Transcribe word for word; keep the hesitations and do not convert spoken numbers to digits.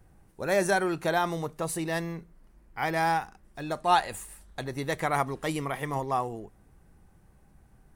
ولا يزال الكلام متصلا على اللطائف التي ذكرها ابن القيم رحمه الله